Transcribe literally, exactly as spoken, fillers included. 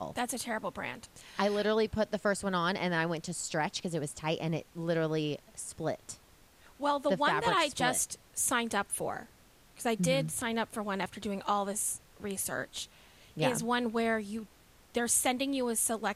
That's a terrible brand. I literally put the first one on and then I went to stretch because it was tight and it literally split. Well, the, the one that I split. just signed up for, because I did mm-hmm. sign up for one after doing all this research, yeah. is one where you they're sending you a select